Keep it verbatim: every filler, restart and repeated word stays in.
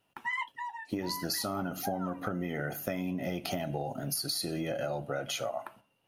He is the son of former Premier Thane A. Campbell and Cecilia L. Bradshaw.